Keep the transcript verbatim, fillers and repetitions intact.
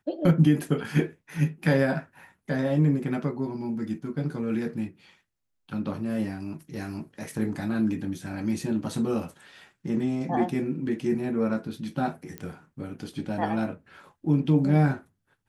Oh, gitu. Kayak kayak ini nih kenapa gue ngomong begitu kan kalau lihat nih contohnya yang yang ekstrim kanan gitu misalnya Mission Impossible ini Heeh, bikin bikinnya dua ratus juta gitu dua ratus juta heeh, dolar untungnya heeh.